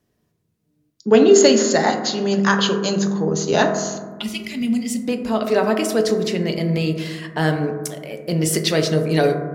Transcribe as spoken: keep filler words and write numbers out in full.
When you say sex, you mean actual intercourse, yes? I think I mean when it's a big part of your life. I guess we're talking to you in the in the um, in the situation of, you know,